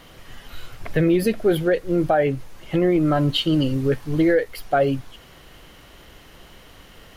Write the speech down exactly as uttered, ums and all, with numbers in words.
The music was written by Henry Mancini with lyrics by